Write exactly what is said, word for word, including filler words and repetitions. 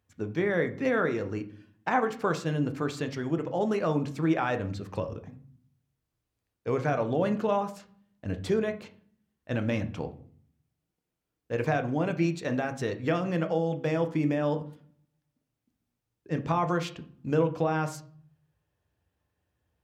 the very, very elite. Average person in the first century would have only owned three items of clothing. They would have had a loincloth and a tunic and a mantle. They'd have had one of each, and that's it. Young and old, male, female, impoverished, middle class.